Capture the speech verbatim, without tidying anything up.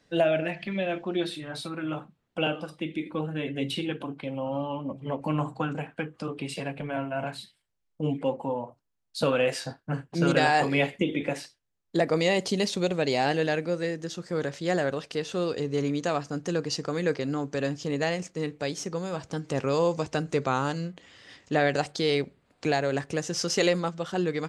La verdad es que me da curiosidad sobre los platos típicos de, de Chile porque no, no, no conozco al respecto. Quisiera que me hablaras un poco sobre eso, sobre las Mira, comidas típicas. la comida de Chile es súper variada a lo largo de, de su geografía. La verdad es que eso eh, delimita bastante lo que se come y lo que no. Pero en general en, en el país se come bastante arroz, bastante pan. La verdad es que, claro, las clases sociales más bajas lo que más